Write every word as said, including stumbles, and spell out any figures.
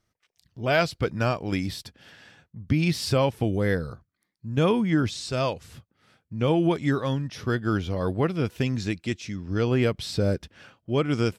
Last but not least, be self-aware. Know yourself. Know what your own triggers are. What are the things that get you really upset? What are the